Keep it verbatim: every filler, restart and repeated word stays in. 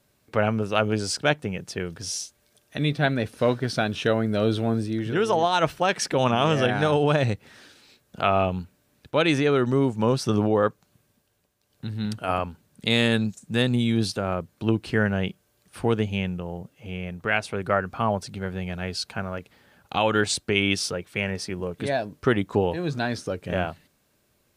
But I was I was expecting it to, because anytime they focus on showing those ones, usually there was a lot of flex going on. Yeah. I was like, no way. Um, but he's able to remove most of the warp. Mm-hmm. Um, and then he used uh, blue Kieranite for the handle and brass for the guard and pommel to give everything a nice kind of like outer space, like fantasy look. It's yeah, pretty cool. It was nice looking. Yeah.